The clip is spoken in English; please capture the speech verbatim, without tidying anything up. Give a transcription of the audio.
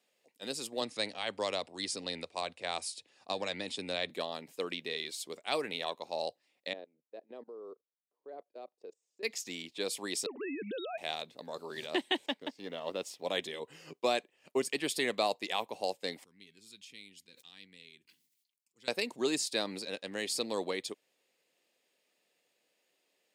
And this is one thing I brought up recently in the podcast uh, when I mentioned that I'd gone thirty days without any alcohol, and that number crept up to sixty just recently. I had a margarita, because, you know, that's what I do. But what's interesting about the alcohol thing for me, this is a change that I made, which I think really stems in a very similar way to